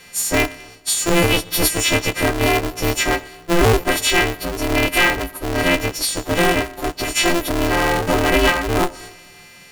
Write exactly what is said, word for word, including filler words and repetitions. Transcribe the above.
Se sui ricchi societi prominenti, cioè l'uno per cento di americani con redditi superiori a quattrocentomila euro all'anno,